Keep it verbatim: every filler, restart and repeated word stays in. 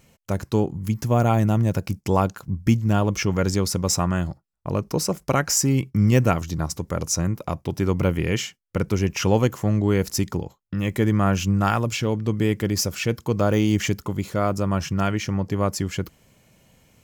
tak to vytvára aj na mňa taký tlak byť najlepšou verziou seba samého. Ale to sa v praxi nedá vždy na sto percent a to ty dobre vieš, pretože človek funguje v cykloch. Niekedy máš najlepšie obdobie, kedy sa všetko darí, všetko vychádza, máš najvyššiu motiváciu, všetko